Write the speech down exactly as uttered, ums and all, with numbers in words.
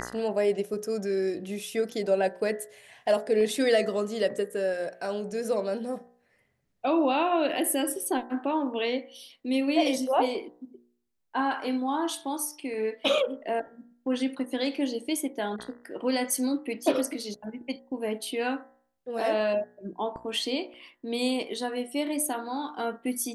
Sinon, m'envoyer des photos de, du chiot qui est dans la couette, alors que le chiot, il a grandi, il a peut-être euh, un ou deux ans maintenant. Oh wow, ah, c'est assez sympa en vrai. Mais oui, Et j'ai toi? fait. Ah, et moi, je pense que euh, le projet préféré que j'ai fait, c'était un truc relativement petit parce que j'ai jamais fait de couverture Ouais. euh, en crochet. Mais j'avais fait récemment un petit